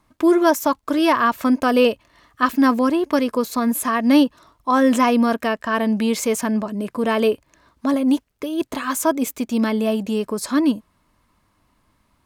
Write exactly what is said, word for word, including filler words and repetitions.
पूर्व सक्रिय आफन्तले आफ्ना वरिपरिको संसार नै अल्जाइमरका कारण बिर्सेछन् भन्ने कुराले मलाई निकै त्रासद स्थितिमा ल्याइदिएको छ नि।